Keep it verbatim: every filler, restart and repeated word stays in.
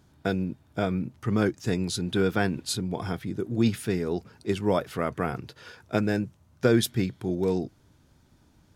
and um, promote things and do events and what have you that we feel is right for our brand. And then those people will